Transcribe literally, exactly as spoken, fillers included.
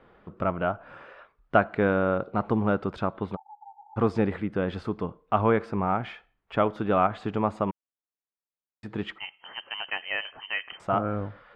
pravda, tak na tomhle je to třeba poznat. Hrozně rychlý to je, že jsou to ahoj, jak se máš, čau, co děláš, jsi doma sama, si tričko. No,